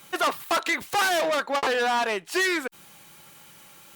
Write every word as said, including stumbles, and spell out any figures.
It's a fucking firework while you're at it! Jesus!